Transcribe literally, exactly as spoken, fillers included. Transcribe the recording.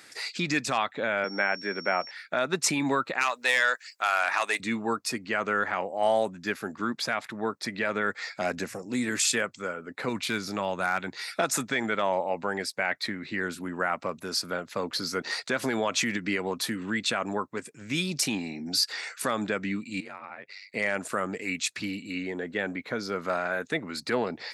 he did talk, uh, Matt did, about uh, the teamwork out there, uh, how they do work together, how all the different groups have to work together, uh, different leadership, the the coaches and all that. And that's the thing that I'll, I'll bring us back to here as we wrap up this event, folks, is that definitely want you to be able to reach out and work with the teams from W E I and from H P E. And again, because of, uh, I think it was Dylan